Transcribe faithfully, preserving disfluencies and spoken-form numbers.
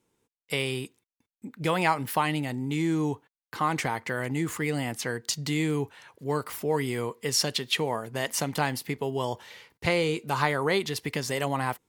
a going out and finding a new contractor, a new freelancer to do work for you is such a chore that sometimes people will pay the higher rate just because they don't want to have